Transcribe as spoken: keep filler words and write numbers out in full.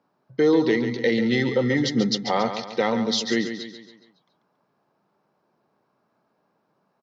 Building a new amusement park down the street.